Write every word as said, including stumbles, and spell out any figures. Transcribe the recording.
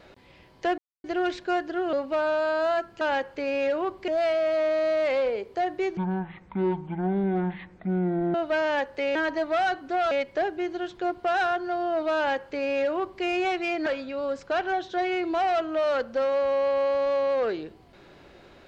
Дружко друга, ти уке, тобі дружко, дружко, над водою, тобі дружко панувати, у Києві ною, з хорошою молодою.